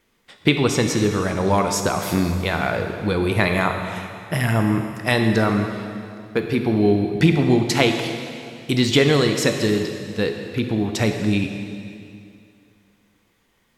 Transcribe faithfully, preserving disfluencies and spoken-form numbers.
People are sensitive around a lot of stuff mm. uh, where we hang out, um, and um, but people will people will take. It is generally accepted that people will take the